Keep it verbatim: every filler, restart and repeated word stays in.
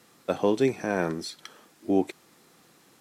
They're holding hands, walking.